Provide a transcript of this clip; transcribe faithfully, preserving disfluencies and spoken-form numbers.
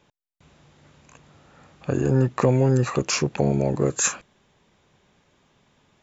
а я никому не хочу помогать